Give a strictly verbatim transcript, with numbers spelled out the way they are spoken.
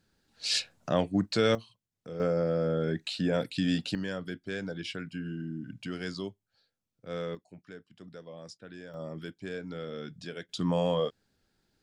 un routeur euh, qui, a, qui, qui met un V P N à l'échelle du, du réseau euh, complet plutôt que d'avoir installé un V P N euh, directement euh,